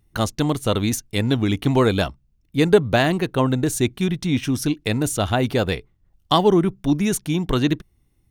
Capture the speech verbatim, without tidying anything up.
customer service എന്നെ വിളിക്കുമ്പോഴെല്ലാം എന്റെ bank അക്കൗണ്ടിന്റെ സെക്യൂരിറ്റി ഇഷ്യൂസിൽ എന്നെ സഹായിക്കാതെ അവർ ഒരു പുതിയ സ്കീം പ്രചരിപ്പി